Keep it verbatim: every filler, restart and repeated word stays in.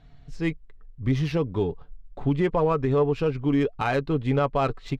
forensic বিশেষজ্ঞ খুঁজে পাওয়া দেহাবশেষগুলির আয়ত জিনা পার্ক